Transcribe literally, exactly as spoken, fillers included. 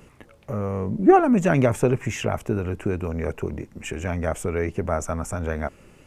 یه عالمه جنگ افزار پیشرفته داره توی دنیا تولید میشه. جنگ افزارهایی که بعضا اصلا جنگ